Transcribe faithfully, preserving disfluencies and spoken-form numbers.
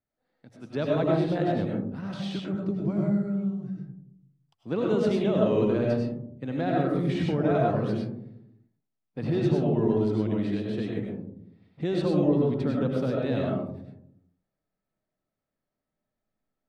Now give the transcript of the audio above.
It's the devil, I can imagine him. I shook up the world. Little does he know that in a matter of a few short hours, that his whole world is going to be shaken. His whole world will be turned upside down.